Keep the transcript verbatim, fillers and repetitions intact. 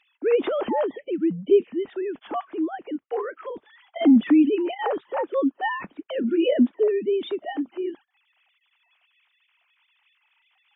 Rachel has a ridiculous way of talking like an oracle and treating it as settled fact every absurdity she fancies.